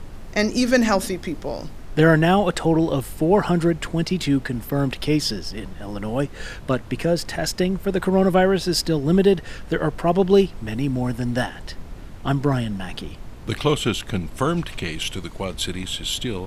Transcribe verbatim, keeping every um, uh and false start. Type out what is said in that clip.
and even healthy people. There are now a total of four hundred twenty-two confirmed cases in Illinois, but because testing for the coronavirus is still limited, there are probably many more than that. I'm Brian Mackey. The closest confirmed case to the Quad Cities is still